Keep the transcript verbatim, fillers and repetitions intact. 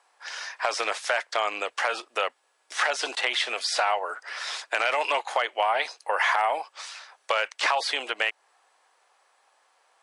has an effect on the pres the presentation of sour, and I don't know quite why or how, but calcium to make